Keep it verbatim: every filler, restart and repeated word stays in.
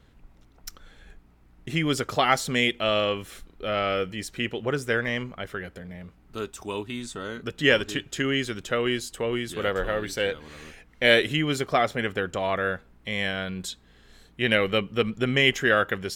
he was a classmate of uh, these people. What is their name? I forget their name. The Twohies, right? The, yeah, the t- Tuies or the Tohies, Twohies, yeah, whatever, Twohies, however you say it. Yeah, uh, he was a classmate of their daughter, and you know the the the matriarch of this